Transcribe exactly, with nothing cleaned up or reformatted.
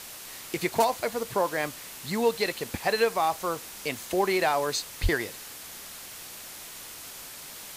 If you qualify for the program, you will get a competitive offer in forty-eight hours, period.